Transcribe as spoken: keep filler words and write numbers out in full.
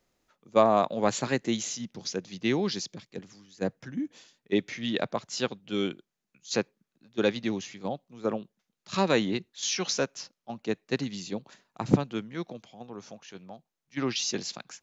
Va, on va s'arrêter ici pour cette vidéo. J'espère qu'elle vous a plu. Et puis, à partir de, cette, de la vidéo suivante, nous allons travailler sur cette enquête télévision afin de mieux comprendre le fonctionnement du logiciel Sphinx.